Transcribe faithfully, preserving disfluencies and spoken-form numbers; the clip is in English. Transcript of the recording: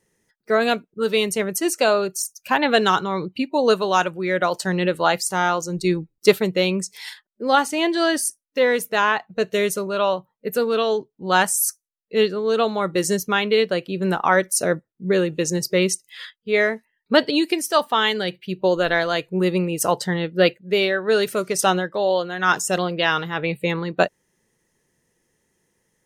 growing up living in San Francisco, it's kind of a not normal. People live a lot of weird alternative lifestyles and do different things. In Los Angeles, there's that, but there's a little, it's a little less, it's a little more business minded. Like even the arts are really business based here. But you can still find like people that are like living these alternative, like they're really focused on their goal and they're not settling down and having a family. But